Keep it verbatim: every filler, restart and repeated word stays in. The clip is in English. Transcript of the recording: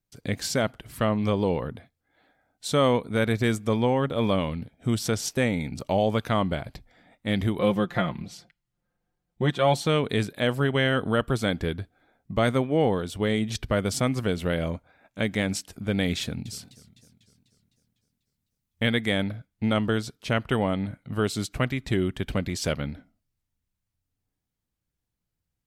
except from the Lord, so that it is the Lord alone who sustains all the combat, and who overcomes, which also is everywhere represented by the wars waged by the sons of Israel against the nations. And again, Numbers chapter one, verses twenty-two to twenty-seven.